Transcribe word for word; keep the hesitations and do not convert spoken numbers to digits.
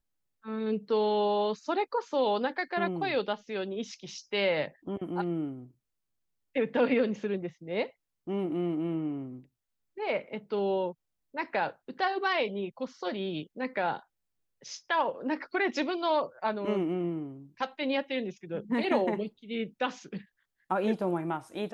うーんと、それこそお腹から声うん。を出すように意識して、うんうあっん。て歌うようにするんですね。うんうんうん。で、えっと、なんか歌う前にこっそり、なんか舌を、なんかこれ自分の、あうの、んうん。勝手にやってるんですけど、ベロを思いっきり出す。あ、いいと思います。いい